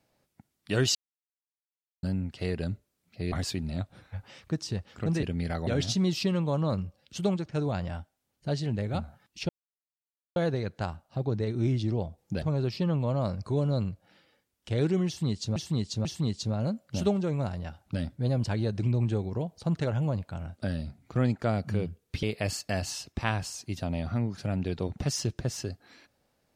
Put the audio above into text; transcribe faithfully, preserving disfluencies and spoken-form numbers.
열심히는 게으름, 게으름 할 수 있네요. 그치. 그런데 이름이라고 열심히 하면. 쉬는 거는 수동적 태도가 아니야. 사실 내가 음. 쉬어야 되겠다 하고 내 의지로 네. 통해서 쉬는 거는 그거는 게으름일 수는 있지만, 수는 있지만, 수는 있지만은 네. 수동적인 건 아니야. 네. 왜냐하면 자기가 능동적으로 선택을 한 거니까는. 네. 그러니까 그 음. 패스, pass 이잖아요. 한국 사람들도 패스, 패스.